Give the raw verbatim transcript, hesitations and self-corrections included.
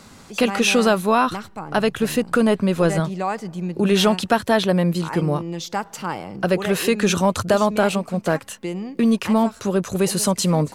quelque chose à voir avec le fait de connaître mes voisins, ou les gens qui partagent la même ville que moi, avec le fait que je rentre davantage en contact, uniquement pour éprouver ce sentiment de